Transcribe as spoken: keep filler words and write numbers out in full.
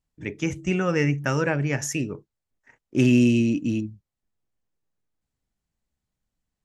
¿Qué estilo de dictador habría sido? Y,